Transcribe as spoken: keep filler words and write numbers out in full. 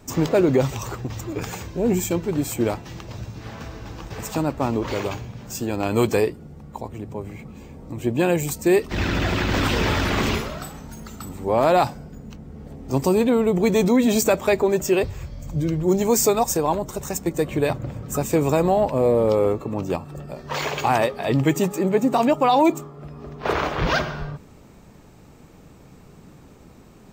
Ce n'est pas le gars par contre. Là, je suis un peu déçu là. Est-ce qu'il n'y en a pas un autre là-bas? S'il y en a un autre, eh, je crois que je ne l'ai pas vu. Donc je vais bien l'ajuster. Voilà. Vous entendez le, le bruit des douilles juste après qu'on ait tiré? Du, au niveau sonore, c'est vraiment très très spectaculaire. Ça fait vraiment, euh, comment dire, euh, ah, une petite, une petite armure pour la route.